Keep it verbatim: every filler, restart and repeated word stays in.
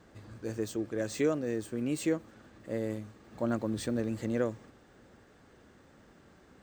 desde su creación, desde su inicio, eh, con la conducción del ingeniero